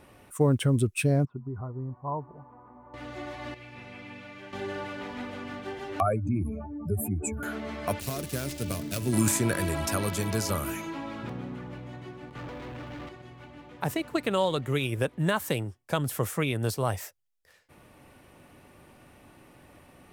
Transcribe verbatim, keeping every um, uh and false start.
For in terms of chance, it'd be highly improbable. I D, the Future, a podcast about evolution and intelligent design. I think we can all agree that nothing comes for free in this life.